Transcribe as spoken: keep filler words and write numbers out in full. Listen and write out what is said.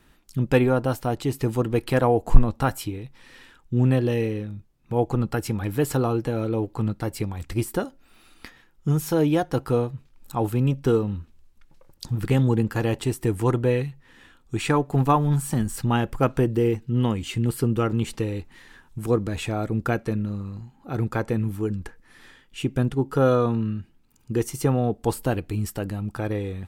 În perioada asta aceste vorbe chiar au o conotație, unele au o conotație mai veselă, altele au o conotație mai tristă, însă iată că au venit vremuri în care aceste vorbe își au cumva un sens mai aproape de noi și nu sunt doar niște vorbe așa aruncate în, aruncate în vânt. Și pentru că găsisem o postare pe Instagram care